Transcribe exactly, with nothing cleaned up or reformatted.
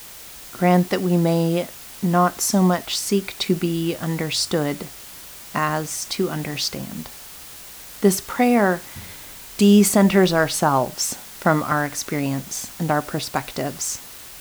Grant that we may not so much seek to be understood as to understand. This prayer decenters ourselves from our experience and our perspectives,